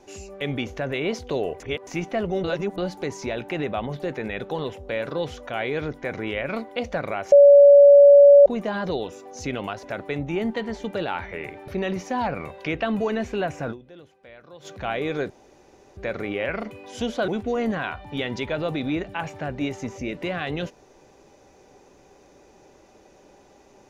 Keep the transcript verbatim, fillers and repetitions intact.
En vista de esto, ¿existe algún cuidado especial que debamos de tener con los perros Cairn Terrier? Esta raza cuidados, sino más estar pendiente de su pelaje. Finalizar, ¿qué tan buena es la salud de los perros Cairn Terrier? Su salud es muy buena y han llegado a vivir hasta diecisiete años